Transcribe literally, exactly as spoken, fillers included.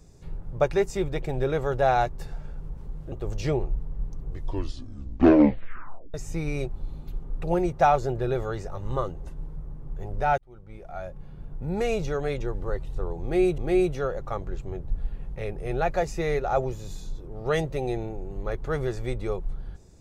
But let's see if they can deliver that end of June. Because I see twenty thousand deliveries a month. And that will be a major, major breakthrough, major, major accomplishment. And, and like I said, I was renting in my previous video,